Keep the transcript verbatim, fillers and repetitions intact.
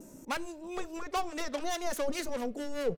มันมึงไม่ต้องเนี่ยตรงเนี้ยเนี่ยโซนนี้โซนของกู